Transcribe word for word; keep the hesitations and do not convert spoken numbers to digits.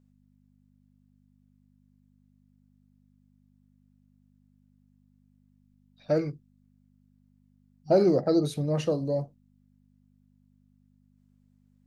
حلو. حلو حلو، بسم الله ما شاء الله.